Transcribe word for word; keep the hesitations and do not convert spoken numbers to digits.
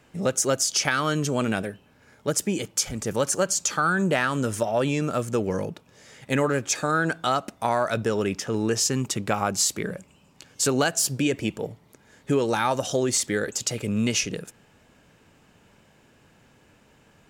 Let's let's challenge one another. Let's be attentive. Let's let's turn down the volume of the world in order to turn up our ability to listen to God's Spirit. So let's be a people who allow the Holy Spirit to take initiative